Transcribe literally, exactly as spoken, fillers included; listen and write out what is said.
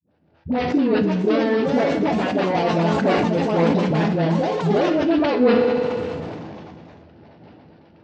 Next he was very quick to capitalize on sports misfortune back then. They were about